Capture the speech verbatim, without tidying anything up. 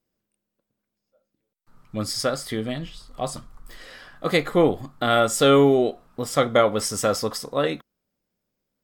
One success, two advantages? Awesome. Okay, cool. Uh, so let's talk about what success looks like.